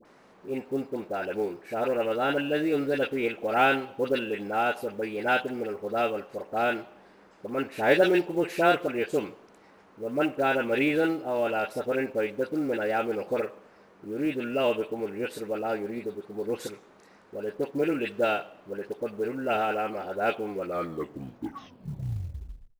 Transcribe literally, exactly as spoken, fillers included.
इन कुंतुम तालमून शहर रमज़ान अल्लज़ी उन्ज़िला फ़ीहिल क़ुरान हुदल लिन्नास व बय्यिनातिन मिनल हुदा वल फ़ुरक़ान फमन शहिदा मिनकुमुश शहर फ़ल्यसुम व मन कान मरीज़न अव अला सफ़रिन फ़इद्दतुन मिन अय्यामिन उख़र युरीदुल्लाहु बिकुमुल युस्र व ला युरीदु बिकुमुल उस्र व लितुकमिलुल इद्दा व लितुकब्बिरुल्लाह अला मा हदाकुम व लअल्लकुम